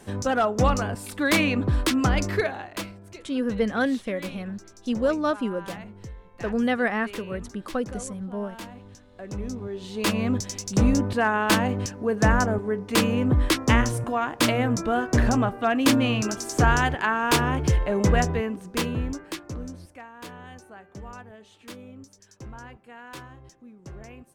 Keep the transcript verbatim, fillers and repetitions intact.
but I wanna scream my cry. After you have been unfair to him, he will love you again, but will never afterwards be quite the same boy. A new regime, you die without a redeem. Ask why and become a funny meme. Side eye and weapons beam. Blue skies like water streams. My God, we reign.